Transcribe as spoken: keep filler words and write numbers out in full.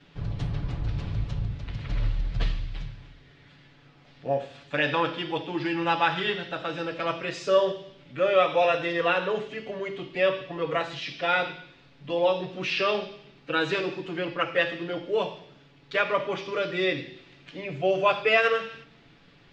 Ó, Fredão aqui botou o joelho na barriga, tá fazendo aquela pressão. Ganho a bola dele lá, não fico muito tempo com o meu braço esticado. Dou logo um puxão, trazendo o cotovelo para perto do meu corpo. Quebro a postura dele, envolvo a perna.